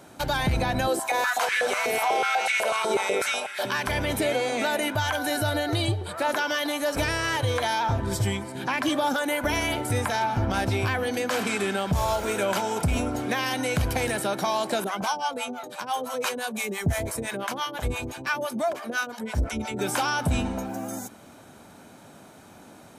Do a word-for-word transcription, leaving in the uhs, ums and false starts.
I ain't got no sky. I came into the bloody bottoms is underneath, cause all my niggas got it out the streets. I keep a hundred racks inside my jeans. I remember hitting them all with the whole team. Now nigga can't answer a call cause I'm balling. I was waking up getting racks in the morning. I was broke, now I'm rich, these niggas salty.